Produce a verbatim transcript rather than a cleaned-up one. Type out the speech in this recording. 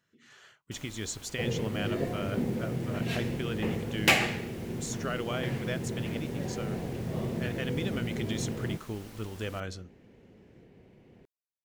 which gives you a substantial amount of, uh, of uh, capability you can do straight away without spending anything. So at, at a minimum, you can do some pretty cool little demos and